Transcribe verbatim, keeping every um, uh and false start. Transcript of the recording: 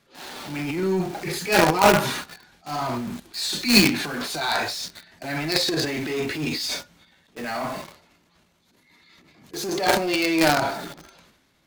I mean, you, it's got a lot of um, speed for its size. And I mean, this is a big piece, you know. This is definitely a, uh,